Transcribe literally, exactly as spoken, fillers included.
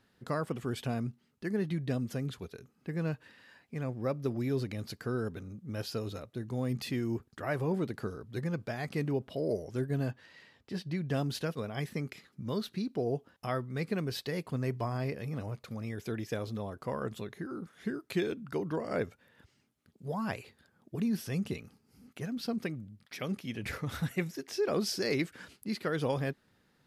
the car for the first time, they're going to do dumb things with it. They're going to, you know, rub the wheels against the curb and mess those up. They're going to drive over the curb. They're going to back into a pole. They're going to just do dumb stuff. And I think most people are making a mistake when they buy, you know, a twenty or thirty thousand dollar car. It's like, here, here, kid, go drive. Why? What are you thinking? Get them something junky to drive that's, you know, safe. These cars all had